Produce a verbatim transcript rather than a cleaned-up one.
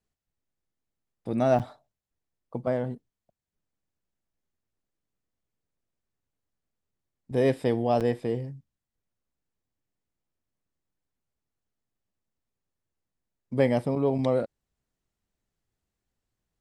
Pues nada, compañero, D F, buah, D F. Venga, hacemos luego un...